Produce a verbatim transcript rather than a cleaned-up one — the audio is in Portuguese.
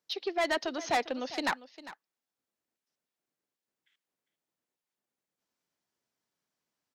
Acho que vai dar tudo vai certo, dar tudo no, certo final. no final.